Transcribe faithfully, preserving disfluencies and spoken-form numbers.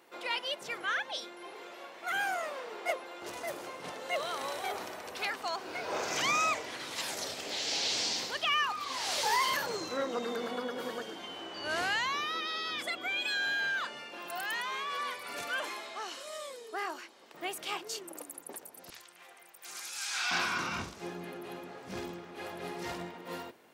Draggy, it's your mommy. Whoa. Careful. Look out! Ah! Sabrina! Ah! Oh, wow, nice catch.